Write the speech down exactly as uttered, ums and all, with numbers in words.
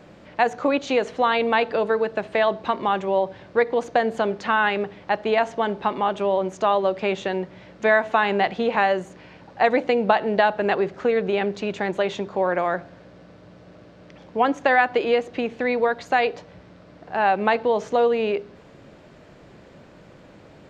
As Koichi is flying Mike over with the failed pump module, Rick will spend some time at the S one pump module install location, verifying that he has everything buttoned up and that we've cleared the M T translation corridor. Once they're at the E S P three work site, uh, Mike will slowly